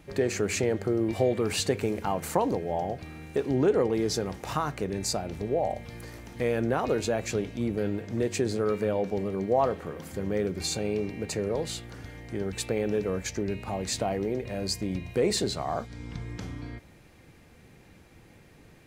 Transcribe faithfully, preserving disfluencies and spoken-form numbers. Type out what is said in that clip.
dish or shampoo holder sticking out from the wall. It literally is in a pocket inside of the wall. And now there's actually even niches that are available that are waterproof. They're made of the same materials, either expanded or extruded polystyrene, as the bases are.